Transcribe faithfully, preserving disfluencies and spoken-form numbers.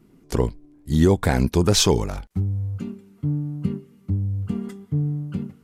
Io canto da sola.